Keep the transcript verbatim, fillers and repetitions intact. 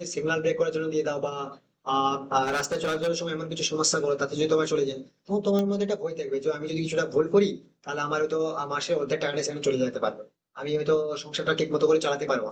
Signal break করার জন্য দিয়ে দাও বা রাস্তায় চলাচলের সময় এমন কিছু সমস্যা করো তাতে যদি তোমার চলে যায়, তখন তোমার মধ্যে একটা ভয় থাকবে যে আমি যদি কিছুটা ভুল করি তাহলে আমার হয়তো মাসে অর্ধেক টাকাটা সেখানে চলে যেতে পারবে, আমি হয়তো সংসারটা ঠিক মতো করে চালাতে পারবো।